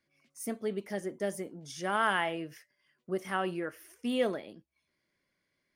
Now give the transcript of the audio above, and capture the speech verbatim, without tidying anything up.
simply because it doesn't jive with how you're feeling.